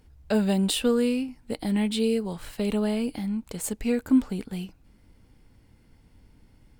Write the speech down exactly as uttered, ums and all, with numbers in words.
Eventually, the energy will fade away and disappear completely.